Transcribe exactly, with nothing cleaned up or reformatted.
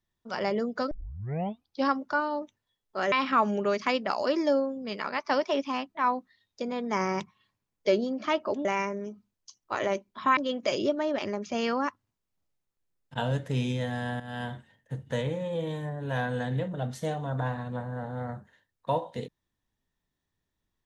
gọi là lương cứng, chứ không có gọi là hồng rồi thay đổi lương này nọ các thứ theo tháng đâu. Cho nên là tự nhiên thấy cũng là gọi là hoang ghen tị với mấy bạn làm sale á. Ờ thì à, thực tế là là nếu mà làm sale mà bà mà có cái